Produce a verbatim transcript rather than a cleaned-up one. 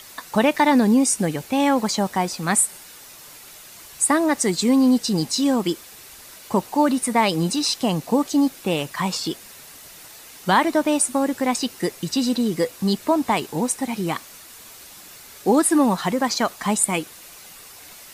これからのニュースの予定をご紹介します。さんがつじゅうににち日曜日、国公立大二次試験後期日程開始。ワールドベースボールクラシックいち次リーグ日本対オーストラリア。大相撲春場所開催。